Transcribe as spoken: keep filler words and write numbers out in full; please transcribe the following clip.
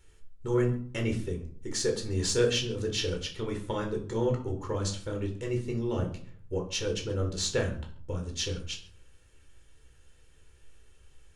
Nor in anything except in the assertion of the Church can we find that God or Christ founded anything like what churchmen understand by the Church.